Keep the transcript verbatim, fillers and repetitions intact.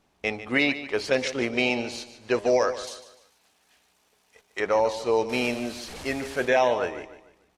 in Greek essentially means divorce. It also means infidelity.